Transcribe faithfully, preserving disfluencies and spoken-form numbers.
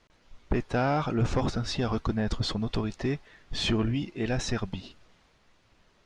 Petar le force ainsi à reconnaître son autorité sur lui et la Serbie.